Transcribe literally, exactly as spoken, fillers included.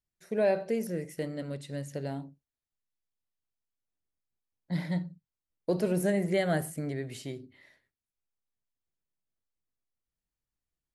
Full ayakta izledik seninle maçı mesela. Oturursan izleyemezsin gibi bir şey.